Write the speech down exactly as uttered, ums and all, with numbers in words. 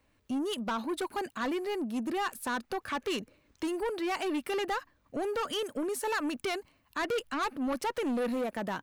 ᱤᱧᱤᱡ ᱵᱟᱹᱦᱩ ᱡᱚᱠᱷᱚᱱ ᱟᱹᱞᱤᱧ ᱨᱮᱱ ᱜᱤᱫᱽᱨᱟᱹᱣᱟᱜ ᱥᱟᱨᱛᱷᱚ ᱠᱷᱟᱹᱛᱤᱨ ᱛᱤᱸᱜᱩᱱ ᱨᱮᱭᱟᱜ ᱮ ᱨᱤᱠᱟᱹ ᱞᱮᱫᱟ ᱩᱱᱫᱚ ᱤᱧ ᱩᱱᱤ ᱥᱟᱞᱟᱜ ᱢᱤᱫᱴᱟᱝ ᱟᱹᱰᱤ ᱟᱸᱴ ᱢᱚᱪᱟᱛᱮᱧ ᱞᱟᱹᱲᱦᱟᱹᱭ ᱟᱠᱟᱫᱟ ᱾